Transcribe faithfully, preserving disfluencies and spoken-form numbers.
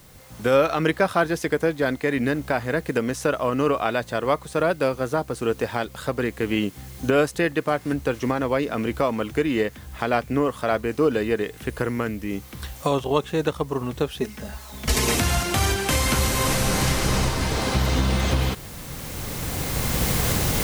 د امریکا خارجه سکرټر جان کیری نن قاهره کې د مصر او نورو اعلی چارواکو سره د غزا په صورتحال خبرې کوي. د سټیټ ډپارټمنټ ترجمان وایي امریکا او ملګري یې حالات نور خرابېدو له یېرې فکرمند دي. اوس غوږ شئ د خبرونو تفصیل ته.